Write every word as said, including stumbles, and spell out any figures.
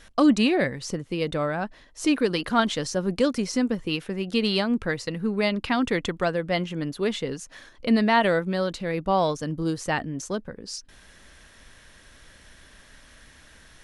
"Oh dear," said Theodora, secretly conscious of a guilty sympathy for the giddy young person who ran counter to Brother Benjamin's wishes in the matter of military balls and blue satin slippers.